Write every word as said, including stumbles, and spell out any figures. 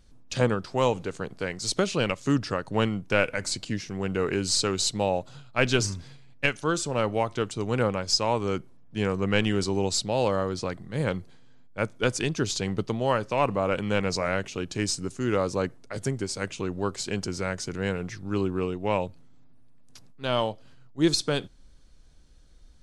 ten or twelve different things, especially on a food truck when that execution window is so small. I just, mm. at first when I walked up to the window and I saw the, you know, the menu is a little smaller, I was like, man, that that's interesting. But the more I thought about it, and then as I actually tasted the food, I was like, I think this actually works into Zach's advantage really, really well. Now, we have spent